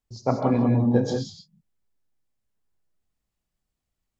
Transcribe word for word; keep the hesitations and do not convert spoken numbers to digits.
Se están poniendo muy tensos.